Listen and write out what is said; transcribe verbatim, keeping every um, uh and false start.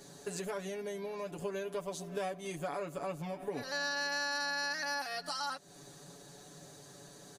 الزفاف هنا ميمون ودخول القفص الذهبي فألف ألف مبروك.